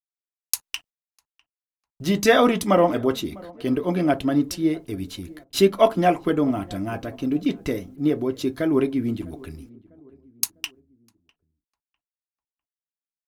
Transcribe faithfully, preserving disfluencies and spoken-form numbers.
Ji te orit marom e bwo chik, kendo onge ng'at manitie e wi chik. Chik ok nyal kwedo ng'ato ang'ata, kendo ji te ni e bwo chik kaluwore gi winjruokni.